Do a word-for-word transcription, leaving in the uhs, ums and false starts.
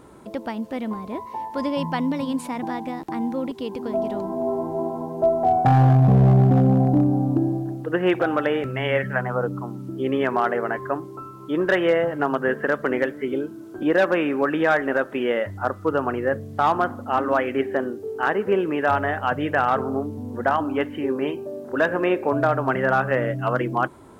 பயன்பெறுமாறு புதுகை பண்பலையின் சார்பாக அன்போடு கேட்டுக்கொள்கிறோம். புதுகை பண்பலை நேயர்கள் அனைவருக்கும் இனிய மாலை வணக்கம். இன்றைய நமது சிறப்பு நிகழ்ச்சியில் இரவை ஒளியால் நிரப்பிய அற்புத மனிதர் தாமஸ் ஆல்வா எடிசன் அறிவியல் மீதான அதீத ஆர்வமும் விடாமுயற்சியுமே உலகமே கொண்டாடும் மனிதராக அவரை மாற்றி